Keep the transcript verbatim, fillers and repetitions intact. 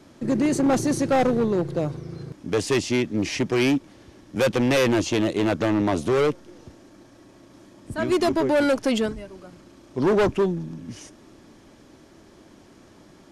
Gëdesi masi si ka rrugullu këta. Besoj që në Shqipëri, vetëm ne na që jena të në mazdorët. Sa vite po bën në këtë gjendje rruga? Rruga këtu